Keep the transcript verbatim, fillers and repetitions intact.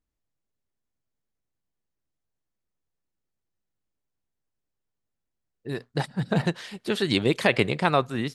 呃，就是以为看肯定看到自己